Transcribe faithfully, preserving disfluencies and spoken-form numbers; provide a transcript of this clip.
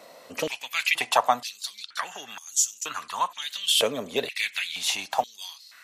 中國國家主席習近平九月九號晚上進行咗拜登上任以嚟嘅第二次通話。